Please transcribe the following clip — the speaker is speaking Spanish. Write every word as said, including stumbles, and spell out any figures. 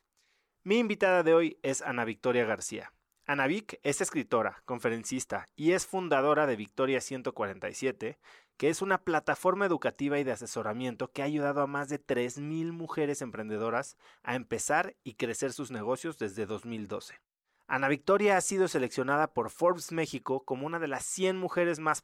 Mi invitada de hoy es Ana Victoria García. Ana Vic es escritora, conferencista y es fundadora de Victoria ciento cuarenta y siete, que es una plataforma educativa y de asesoramiento que ha ayudado a más de tres mil mujeres emprendedoras a empezar y crecer sus negocios desde dos mil doce. Ana Victoria ha sido seleccionada por Forbes México como una de las cien mujeres más